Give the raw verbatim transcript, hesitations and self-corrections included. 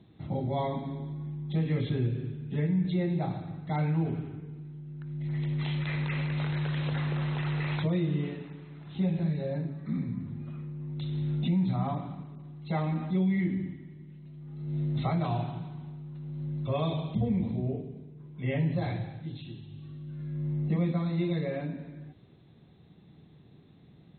佛光，这就是人间的甘露。所以现代人经常将忧郁、烦恼和痛苦连在一起，因为当一个人